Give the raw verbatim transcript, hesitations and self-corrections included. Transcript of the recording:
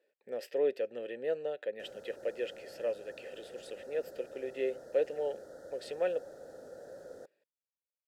настроить одновременно. Конечно, у техподдержки сразу таких ресурсов нет, столько людей. Поэтому максимально